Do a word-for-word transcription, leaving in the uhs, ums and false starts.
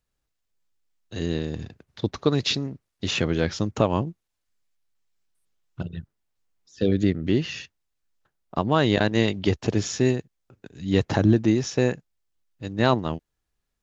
Ee, tutkun için iş yapacaksın, tamam. Hani sevdiğim bir iş. Ama yani getirisi yeterli değilse e, ne anlamı?